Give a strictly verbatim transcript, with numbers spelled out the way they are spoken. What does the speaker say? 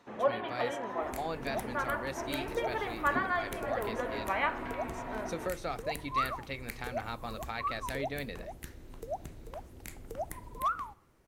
advice. All investments are risky, especially in the private markets and finance. So first off, thank you, Dan, for taking the time to hop on the podcast. How are you doing today?